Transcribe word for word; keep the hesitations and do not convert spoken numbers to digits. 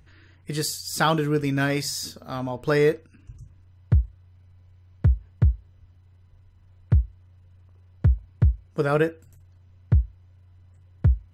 It just sounded really nice. Um, I'll play it. Without it.